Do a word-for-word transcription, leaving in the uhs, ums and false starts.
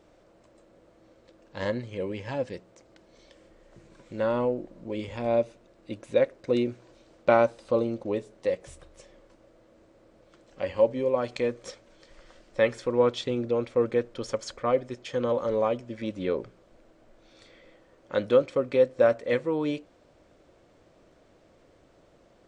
And here we have it. Now we have exactly path filling with text. I hope you like it. Thanks for watching. Don't forget to subscribe the channel and like the video. And don't forget that every week